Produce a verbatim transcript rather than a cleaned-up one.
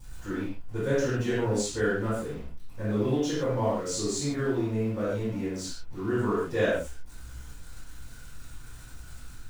The veteran general spared nothing, and the little Chickamauga, so singularly named by the Indians, the River of Death,